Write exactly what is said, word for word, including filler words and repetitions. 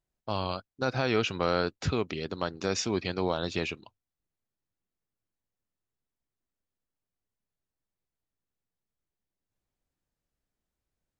啊，那它有什么特别的吗？你在四五天都玩了些什么？